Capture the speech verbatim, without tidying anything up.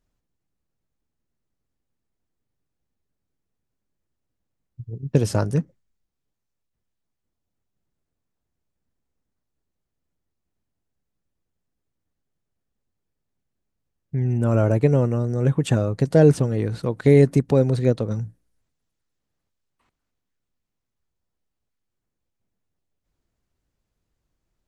Interesante. No, la verdad que no, no, no lo he escuchado. ¿Qué tal son ellos? ¿O qué tipo de música tocan?